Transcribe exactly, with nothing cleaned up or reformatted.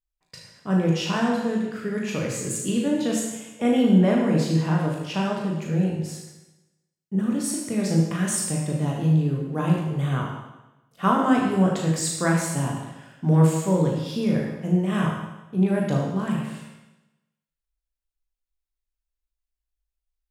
on your childhood career choices, even just any memories you have of childhood dreams. Notice if there's an aspect of that in you right now. How might you want to express that more fully here and now in your adult life?